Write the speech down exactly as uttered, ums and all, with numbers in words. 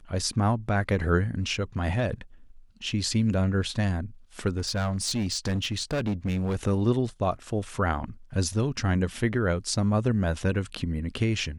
I smiled back at her and shook my head. She seemed to understand, for the sound ceased and she studied me with a little thoughtful frown, as though trying to figure out some other method of communication.